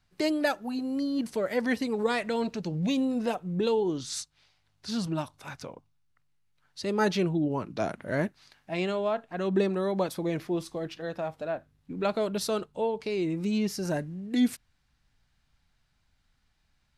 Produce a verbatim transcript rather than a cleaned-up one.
thing that we need for everything, right down to the wind that blows. This is block that out. So imagine who want that, right? And you know what? I don't blame the robots for going full scorched earth after that. You block out the sun, okay, this is a different